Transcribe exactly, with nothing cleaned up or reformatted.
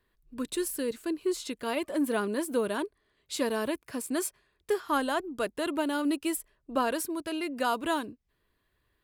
بہٕ چھس صارفن ہنٛز شکایت انزراونس دوران شرارت کھسنس تہٕ حالات بدتر بناونہٕ کس بارس متعلق گابران۔